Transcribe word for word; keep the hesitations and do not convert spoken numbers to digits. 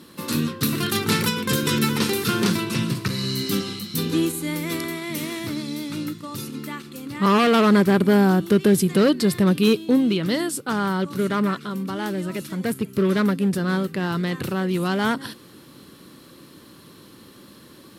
Hola, bona tarda a totes i tots. Estem aquí un dia més al programa Amb Balades, aquest fantàstic programa quinzenal que emet Ràdio Bala.